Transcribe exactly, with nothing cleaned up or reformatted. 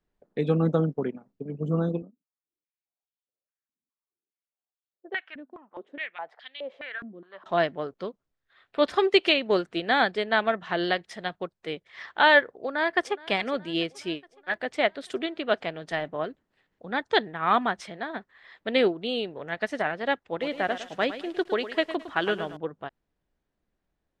এই জন্যই তো আমি পড়ি না। তুমি বুঝো না এগুলো? দেখ, এরকম বছরের মাঝখানে এসে এরকম বললে হয় বলতো? প্রথম দিকেই বলতি না যে না আমার ভাল লাগছে না পড়তে। আর ওনার কাছে কেন দিয়েছি? ওনার কাছে এত স্টুডেন্টই বা কেন যায় বল? ওনার তো নাম আছে না। মানে উনি, ওনার কাছে যারা যারা পড়ে তারা সবাই কিন্তু পরীক্ষায় খুব ভালো নম্বর পায়।